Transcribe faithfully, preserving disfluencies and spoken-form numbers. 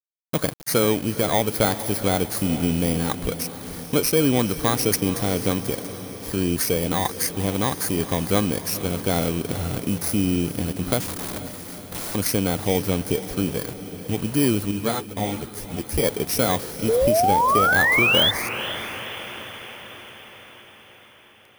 Okay, so we've got all the tracks just routed to the main outputs. Let's say we wanted to process the entire drum kit through, say, an aux. We have an aux here called drum mix that I've got a uh, E Q and a compressor. I want to send that whole drum kit through there. What we do is we route all the, the kit itself, each piece of that kit out to a bus.